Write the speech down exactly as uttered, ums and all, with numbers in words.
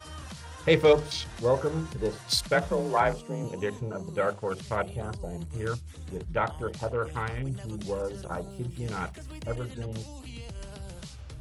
Hey folks, welcome to this special live stream edition of the Dark Horse Podcast. I am here with Doctor Heather Hine, who was, I kid you not, Evergreen